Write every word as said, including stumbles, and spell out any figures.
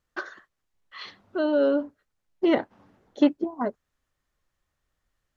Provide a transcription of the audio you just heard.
เออเนี่ยคิดยาก